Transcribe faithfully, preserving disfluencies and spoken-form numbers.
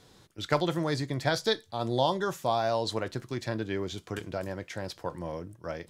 There's a couple different ways you can test it. On longer files, what I typically tend to do is just put it in dynamic transport mode, right?